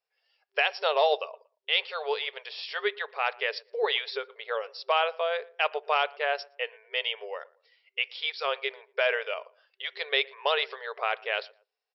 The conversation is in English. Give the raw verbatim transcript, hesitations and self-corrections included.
That's not all, though. Anchor will even distribute your podcast for you so it can be heard on Spotify, Apple Podcasts, and many more. It keeps on getting better, though. You can make money from your podcast